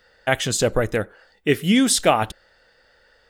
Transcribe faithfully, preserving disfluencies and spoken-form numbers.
action step right there. If you, Scott,